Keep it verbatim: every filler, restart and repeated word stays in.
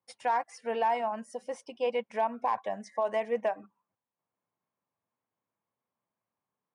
tracks rely on sophisticated drum patterns for their rhythm.